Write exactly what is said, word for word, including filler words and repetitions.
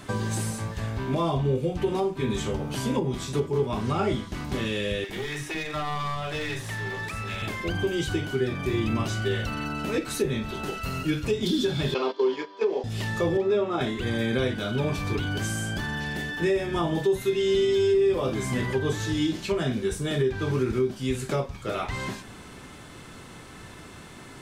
まあもう本当なんて言うんでしょう、火の打ちどころがない、えー、冷静なレースをですね本当にしてくれていまして、エクセレントと言っていいんじゃないかなと言っても過言ではない、えー、ライダーの一人です。でまあモトスリーはですね今年去年ですねレッドブルルーキーズカップから